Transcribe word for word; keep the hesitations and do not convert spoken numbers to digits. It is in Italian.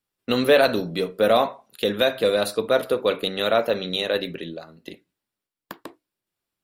Non v'era dubbio, però, che il vecchio aveva scoperto qualche ignorata miniera di brillanti.